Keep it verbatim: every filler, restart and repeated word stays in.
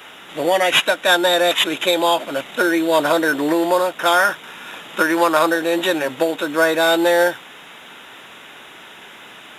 The one I stuck on that actually came off in a thirty-one hundred Lumina car, thirty-one hundred engine. They're bolted right on there.